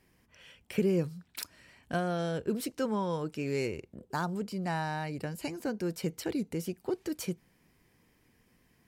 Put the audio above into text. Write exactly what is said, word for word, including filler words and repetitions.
그래요. 어, 음식도 뭐, 이게 왜, 나물이나 이런 생선도 제철이 있듯이 꽃도 제